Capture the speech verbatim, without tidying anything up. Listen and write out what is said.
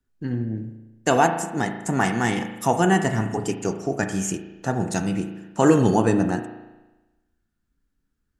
อืมแต่ว่าสมัยสมัยใหม่อ่ะเขาก็น่าจะทำโปรเจกต์จบคู่กับทีสิทธ์ถ้าผมจำไม่ผิดเพราะรุ่นผมว่าเป็นแบบนั้น